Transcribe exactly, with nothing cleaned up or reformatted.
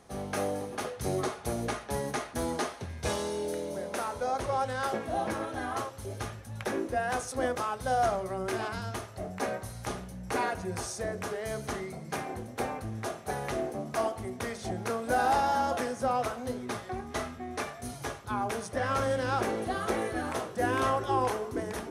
When my luck run out, that's when my love run out. I just set them free. Unconditional love is all I need. I was down and out, down, down on